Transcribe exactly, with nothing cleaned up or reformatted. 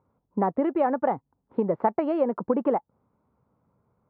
நான் திருப்பி அனுப்புறேன். இந்த சட்டையே எனக்கு பிடிக்கல.